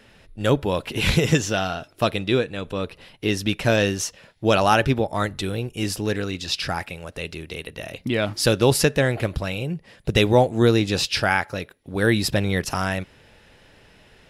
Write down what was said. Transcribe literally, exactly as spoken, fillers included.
Notebook is uh fucking do it Notebook is because what a lot of people aren't doing is literally just tracking what they do day to day. Yeah. So they'll sit there and complain, but they won't really just track like where are you spending your time.